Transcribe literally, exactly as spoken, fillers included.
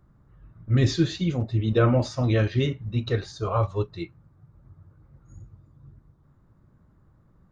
Mais ceux-ci vont évidemment s'engager dès qu'elle sera votée.